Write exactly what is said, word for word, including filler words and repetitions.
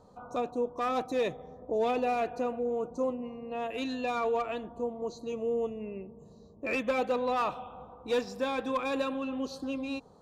حق تقاته ولا تموتن إلا وأنتم مسلمون. عباد الله، يزداد ألم المسلمين